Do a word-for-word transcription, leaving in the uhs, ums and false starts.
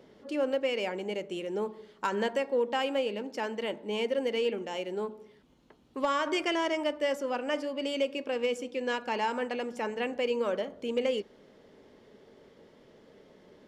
നൂറ്റിയൊന്ന് പേരെ അണിനിരത്തിയിരുന്നു. അന്നത്തെ കൂട്ടായ്മയിലും ചന്ദ്രൻ നേതൃനിരയിലുണ്ടായിരുന്നു. വാദ്യകലാരംഗത്ത് സുവർണ ജൂബിലിയിലേക്ക് പ്രവേശിക്കുന്ന കലാമണ്ഡലം ചന്ദ്രൻ പെരിങ്ങോട് തിമിലയിൽ